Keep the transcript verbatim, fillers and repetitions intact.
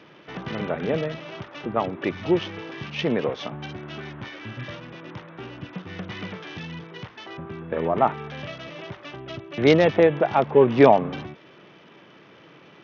Non Daniele dà un pic gust chimiroso. E voilà. Vinete d'acordion.